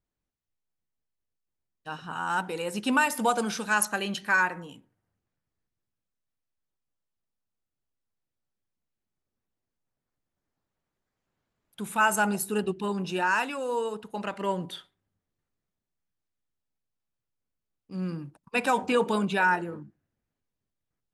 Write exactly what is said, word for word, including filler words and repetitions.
Aham, beleza. E que mais tu bota no churrasco além de carne? Tu faz a mistura do pão de alho ou tu compra pronto? Hum. Como é que é o teu pão de alho?